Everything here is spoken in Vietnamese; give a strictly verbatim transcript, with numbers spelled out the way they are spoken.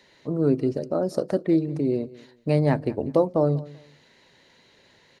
Mỗi người thì sẽ có sở thích riêng thì nghe nhạc thì cũng tốt thôi.